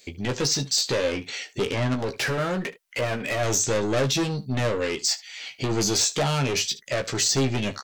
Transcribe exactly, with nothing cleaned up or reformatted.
magnificent stag, the animal turned, and as the legend narrates, he was astonished at perceiving a